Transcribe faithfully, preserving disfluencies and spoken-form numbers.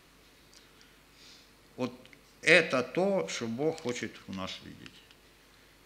Вот это то, что Бог хочет у нас видеть.